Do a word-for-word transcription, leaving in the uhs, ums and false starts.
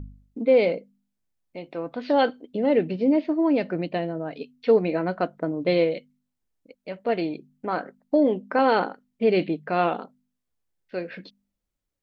で、えっと、私はいわゆるビジネス翻訳みたいなのはい興味がなかったので、やっぱり、まあ、本か、テレビか、そういう吹き